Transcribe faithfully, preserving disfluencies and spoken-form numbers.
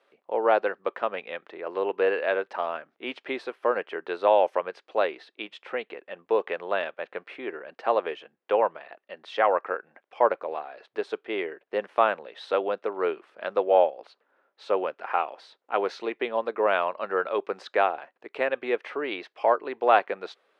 or rather becoming empty, a little bit at a time. Each piece of furniture dissolved from its place, each trinket and book and lamp and computer and television, doormat and shower curtain, particleized, disappeared. Then finally, so went the roof and the walls. So went the house. I was sleeping on the ground under an open sky. The canopy of trees partly blackened the